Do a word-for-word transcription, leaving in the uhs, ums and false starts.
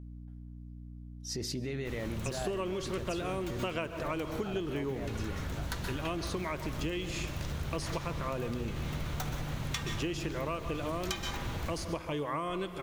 الصورة المشرقة الآن طغت على كل الغيوم. الآن سمعة الجيش أصبحت عالمية. الجيش العراقي الآن أصبح يعانق